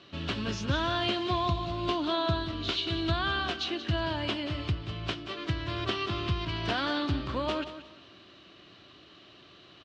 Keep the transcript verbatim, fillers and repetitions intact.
Ми знаємо, Луганщина чекає, там кожен